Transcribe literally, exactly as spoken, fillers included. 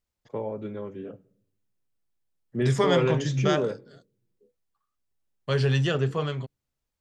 Faut donner envie, hein. Mais Des fois, faut même la quand tu te muscu, bats, ouais. ouais, j'allais dire, des fois, même